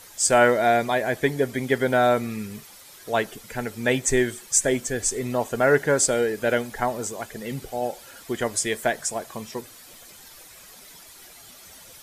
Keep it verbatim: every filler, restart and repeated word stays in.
So um, I, I think they've been given um, like kind of native status in North America, so they don't count as like an import, which obviously affects like construct